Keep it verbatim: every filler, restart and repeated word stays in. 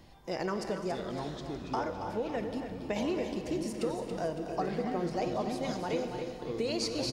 announce कर दिया और वो लड़की पहली लड़की थी जो ओलंपिक ब्रॉन्ज लाई और उसने हमारे देश की